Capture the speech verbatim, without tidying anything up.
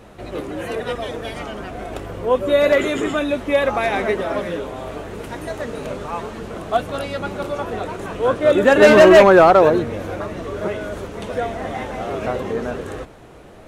okay ready everyone look here भाई आगे जाओ बस करो ये बंद कर दो ना फिलहाल ओके इधर इधर मजा आ रहा भाई